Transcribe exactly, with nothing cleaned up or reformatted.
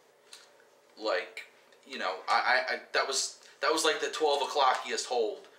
like, you know, I, I, I that was that was like the twelve o'clockiest hold